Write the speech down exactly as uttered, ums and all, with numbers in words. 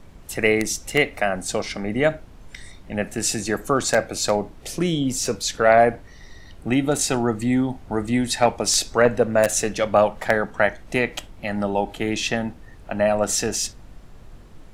today's take on social media. And if this is your first episode, please subscribe. Leave us a review. Reviews help us spread the message about chiropractic and the location analysis